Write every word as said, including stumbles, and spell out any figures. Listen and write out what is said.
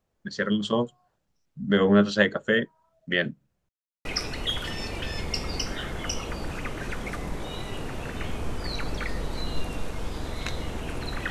Me cierro los ojos, bebo una taza de café, bien.